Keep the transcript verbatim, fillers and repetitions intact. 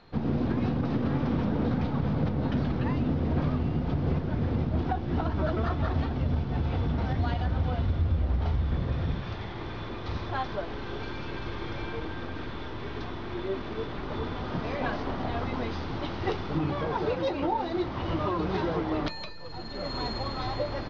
Light on the wood. Chocolate. Very nice. Yeah, we wish. We can more.